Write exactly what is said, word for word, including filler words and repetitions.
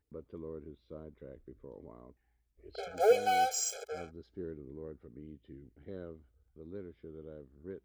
but the Lord has sidetracked me for a while. It's the desire of the Spirit of the Lord for me to have the literature that I've written